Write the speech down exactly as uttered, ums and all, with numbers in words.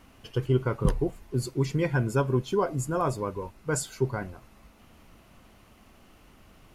"Jeszcze kilka kroków, z uśmiechem zawróciła i znalazła go, bez szukania."